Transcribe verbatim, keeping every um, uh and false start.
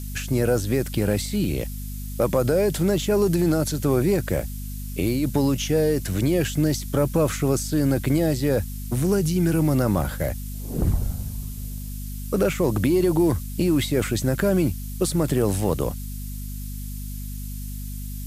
внешней разведки России попадает в начало двенадцатого века и получает внешность пропавшего сына князя Владимира Мономаха. Подошел к берегу и, усевшись на камень, посмотрел в воду.